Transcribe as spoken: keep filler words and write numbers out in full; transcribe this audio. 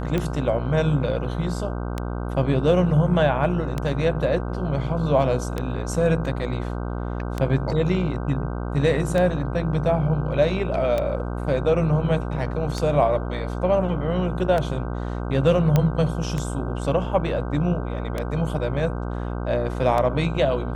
تكلفة العمال رخيصة، فبيقدروا ان هم يعلوا الانتاجية بتاعتهم ويحافظوا على س- ال- سعر التكاليف، فبالتالي تل- تلاقي سعر الانتاج بتاعهم قليل، آه، فيقدروا ان هم يتحكموا في سعر العربية. فطبعا هم بيعملوا كده عشان يقدروا ان هم يخشوا السوق، وبصراحة بيقدموا يعني بيقدموا خدمات آه، في العربية او